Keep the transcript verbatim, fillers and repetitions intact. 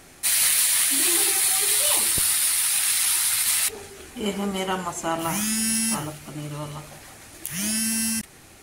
ये है मेरा मसाला पालक पनीर वाला।